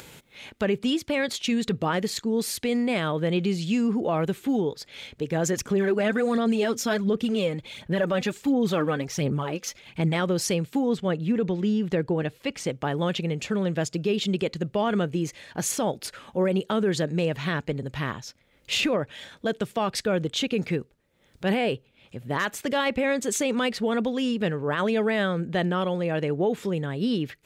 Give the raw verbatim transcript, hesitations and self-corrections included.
But if these parents choose to buy the school's spin now, then it is you who are the fools, because it's clear to everyone on the outside looking in that a bunch of fools are running Saint Mike's, and now those same fools want you to believe they're going to fix it by launching an internal investigation to get to the bottom of these assaults or any others that may have happened in the past. Sure, let the fox guard the chicken coop. But hey, if that's the guy parents at Saint Mike's want to believe and rally around, then not only are they woefully naive,